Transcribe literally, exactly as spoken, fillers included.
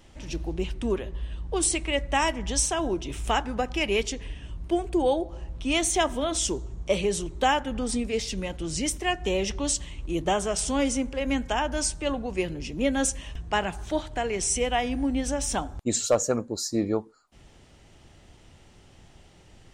de cobertura. O secretário de Saúde, Fábio Baccherete, pontuou que esse avanço é resultado dos investimentos estratégicos e das ações implementadas pelo governo de Minas para fortalecer a imunização. Isso está sendo possível